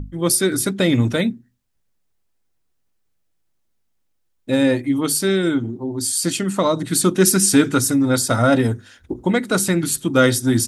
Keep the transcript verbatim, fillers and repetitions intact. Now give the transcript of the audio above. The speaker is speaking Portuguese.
E você, você tem, não tem? É, e você, você tinha me falado que o seu T C C está sendo nessa área. Como é que está sendo estudar isso daí?